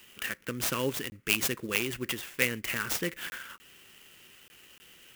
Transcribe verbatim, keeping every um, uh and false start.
protect themselves in basic ways, which is fantastic.